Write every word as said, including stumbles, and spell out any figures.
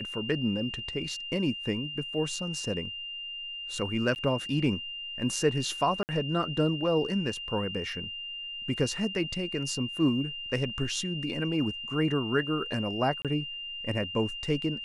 had forbidden them to taste anything before sunsetting. So he left off eating, and said his father had not done well in this prohibition, because had they taken some food, they had pursued the enemy with greater rigor and alacrity, and had both taken